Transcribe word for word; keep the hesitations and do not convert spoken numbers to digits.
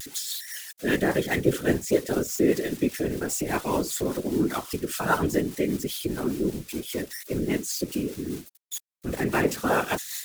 dadurch ein differenzierteres Bild entwickeln, was die Herausforderungen und auch die Gefahren sind, denen sich Kinder und Jugendliche im Netz begeben. Und ein weiterer